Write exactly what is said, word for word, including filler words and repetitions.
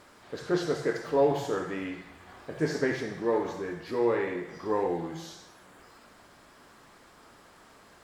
As Christmas gets closer, the anticipation grows, the joy grows.